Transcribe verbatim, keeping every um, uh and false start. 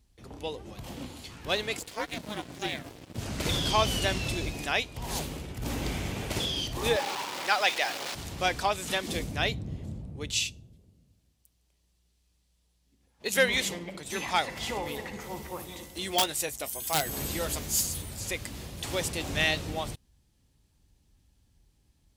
like a bullet would. When it makes target pretty clear, it causes them to ignite. Not like that, but it causes them to ignite, which is very useful because you're a pirate. I mean, you want to set stuff on fire because you're some sick, twisted man who wants